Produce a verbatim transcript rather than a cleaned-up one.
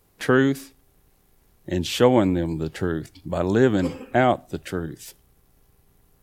truth and showing them the truth by living out the truth.